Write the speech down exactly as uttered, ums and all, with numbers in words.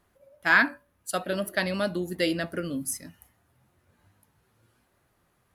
tá? Só para não ficar nenhuma dúvida aí na pronúncia.